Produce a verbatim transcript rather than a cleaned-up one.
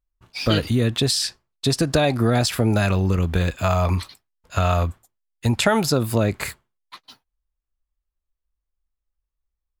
But yeah, just just to digress from that a little bit. Um, uh, in terms of like